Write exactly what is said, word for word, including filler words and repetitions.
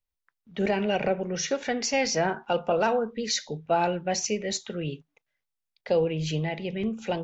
Durant la Revolució Francesa el palau episcopal va ser destruït, que originàriament flancejava la plaça.